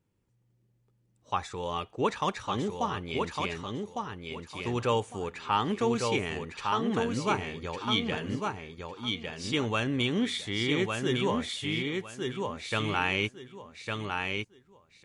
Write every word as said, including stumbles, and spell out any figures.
话说国朝成化年间，都州府常州县长门外有一人，姓闻名实，字若石，生来生来